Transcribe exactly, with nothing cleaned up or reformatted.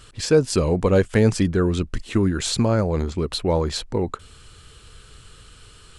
He said so, but I fancied there was a peculiar smile on his lips while he spoke.